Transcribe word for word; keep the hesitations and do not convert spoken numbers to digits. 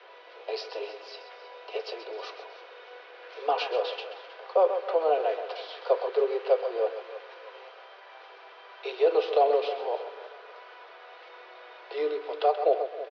Ekstrenici, djeca idu u školu. Imaš li osjećaj? Kao to mene ne interesuje, kako drugi, tako i oni. I jednostavno smo bili po takvom